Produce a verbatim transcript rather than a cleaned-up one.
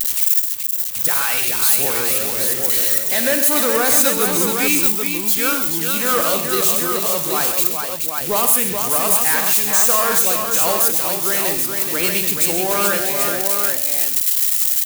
dies for his word. And then for the rest of the movie, you're leader of this group of like rough and gruff action stars like Dolph Lundgren and Randy Couture and